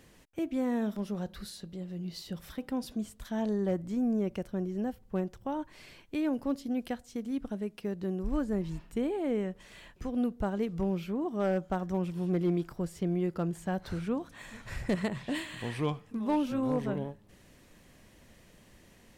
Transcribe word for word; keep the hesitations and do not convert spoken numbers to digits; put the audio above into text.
Eh bien, bonjour à tous, bienvenue sur Fréquence Mistral, Digne quatre-vingt-dix-neuf point trois. Et on continue Quartier Libre avec de nouveaux invités pour nous parler. Bonjour, pardon, je vous mets les micros, c'est mieux comme ça, toujours. Bonjour. Bonjour. Bonjour.